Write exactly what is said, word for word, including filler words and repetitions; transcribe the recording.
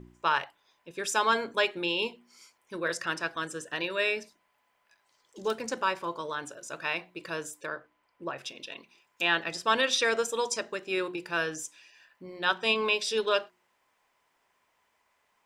But if you're someone like me who wears contact lenses anyway, look into bifocal lenses, okay? Because they're life-changing. And I just wanted to share this little tip with you because nothing makes you look